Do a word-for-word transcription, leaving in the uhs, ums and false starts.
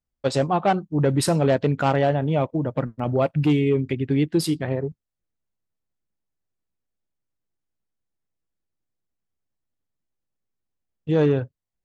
S M A kan udah bisa ngeliatin karyanya nih, aku udah pernah buat game kayak gitu-gitu sih Kak Heri. Iya, iya.